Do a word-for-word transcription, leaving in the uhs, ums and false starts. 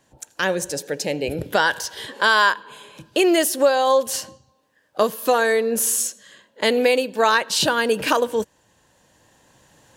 I was just pretending, but uh, in this world of phones and many bright, shiny, colourful